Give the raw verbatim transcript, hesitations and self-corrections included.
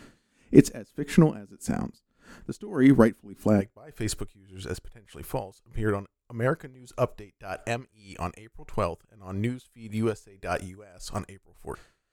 It's as fictional as it sounds. The story, rightfully flagged by Facebook users as potentially false, appeared on American News Update dot M E on April twelfth and on newsfeed U S A dot U S on April fourteenth.